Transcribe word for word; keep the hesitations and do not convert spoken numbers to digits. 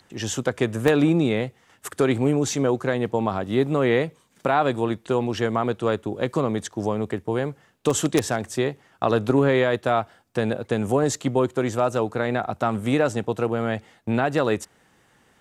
že sú také dve línie, v ktorých my musíme Ukrajine pomáhať. Jedno je, práve kvôli tomu, že máme tu aj tú ekonomickú vojnu, keď poviem, to sú tie sankcie, ale druhé je aj tá, ten, ten vojenský boj, ktorý zvádza Ukrajina a tam výrazne potrebujeme naďalej.